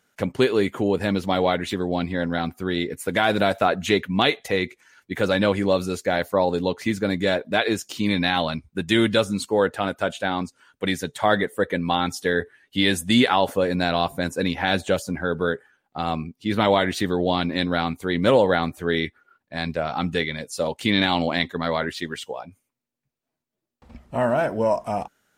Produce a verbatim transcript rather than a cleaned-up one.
completely cool with him as my wide receiver one here in round three. It's the guy that I thought Jake might take because I know he loves this guy for all the looks he's going to get. That is Keenan Allen. The dude doesn't score a ton of touchdowns, but he's a target freaking monster. He is the alpha in that offense, and he has Justin Herbert. Um, he's my wide receiver one in round three, middle of round three, and uh, I'm digging it. So Keenan Allen will anchor my wide receiver squad. All right. Well, uh,